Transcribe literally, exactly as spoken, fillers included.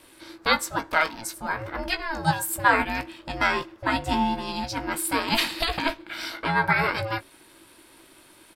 That's what that is for. I'm getting a little smarter in my, my day and age, I must say. I remember in my